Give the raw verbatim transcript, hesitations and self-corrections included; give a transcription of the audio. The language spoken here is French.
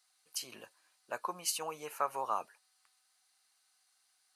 La commission y est favorable.